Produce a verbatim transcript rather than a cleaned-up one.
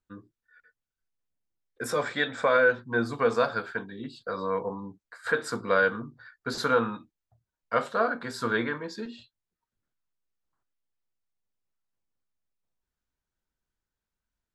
Ist auf jeden Fall eine super Sache, finde ich. Also, um fit zu bleiben. Bist du dann öfter? Gehst du regelmäßig?